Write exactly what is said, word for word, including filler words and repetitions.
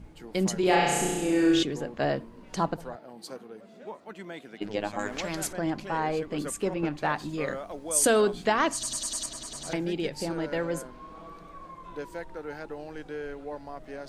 into the I C U. She was at the top of What do you make of the Did get a heart transplant by Thanksgiving of that year. So that's my immediate family. There was the fact that we had only the warm up yesterday.